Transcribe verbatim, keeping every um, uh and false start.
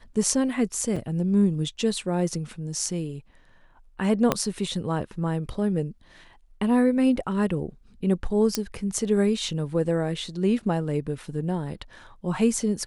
The sun had set and the moon was just rising from the sea. I had not sufficient light for my employment, and I remained idle, in a pause of consideration of whether I should leave my labour for the night, or hasten its